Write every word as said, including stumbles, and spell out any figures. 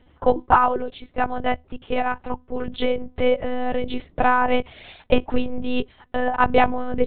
con Paolo ci siamo detti che era troppo urgente eh, registrare e quindi eh, abbiamo deciso